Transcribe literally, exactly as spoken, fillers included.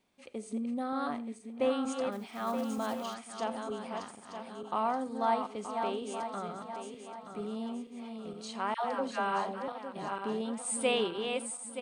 is not based on how much stuff we have. Our life is based on being a child of God and being saved.